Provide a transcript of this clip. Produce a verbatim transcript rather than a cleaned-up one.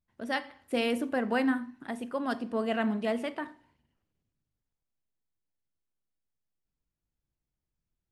O sea, se ve súper buena, así como tipo Guerra Mundial Z.